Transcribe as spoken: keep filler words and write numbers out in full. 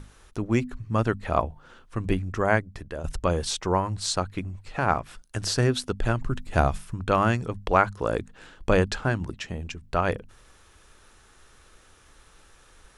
the weak mother cow from being dragged to death by a strong sucking calf, and saves the pampered calf from dying of blackleg by a timely change of diet.